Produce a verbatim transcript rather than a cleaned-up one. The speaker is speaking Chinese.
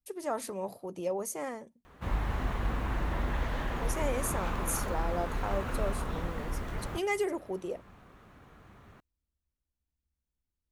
这个叫什么蝴蝶？我现在我现在也想不起来了，它叫什么名字？应该就是蝴蝶。